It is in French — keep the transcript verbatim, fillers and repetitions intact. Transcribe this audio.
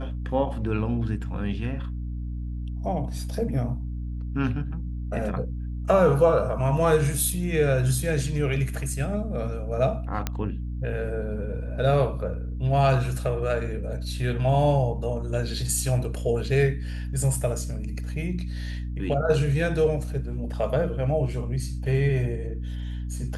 prof de langues étrangères. Oh, c'est très bien. Mhm. Et Euh, toi? ah, voilà, moi, moi, je suis, euh, je suis ingénieur électricien, euh, voilà. Ah, cool. Euh, alors, euh, moi, je travaille actuellement dans la gestion de projets des installations électriques. Et Oui. voilà, je viens de rentrer de mon travail. Vraiment, aujourd'hui, c'était, c'était